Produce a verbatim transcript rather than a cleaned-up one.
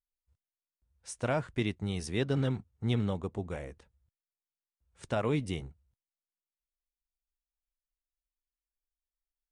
Страх перед неизведанным немного пугает. Второй день.